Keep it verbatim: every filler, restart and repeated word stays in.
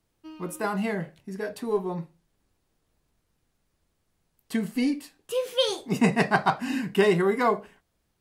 What's down here? He's got two of them. Two feet? Two feet. Yeah. Okay, here we go.